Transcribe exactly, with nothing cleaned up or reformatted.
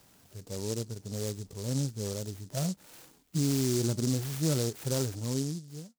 per favore, perquè no hi hagi problemes d'horaris i tal. I la primera sessió serà a les nou i mitja.